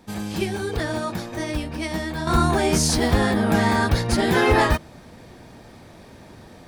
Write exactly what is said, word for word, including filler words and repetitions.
You know that you can always turn around, turn around.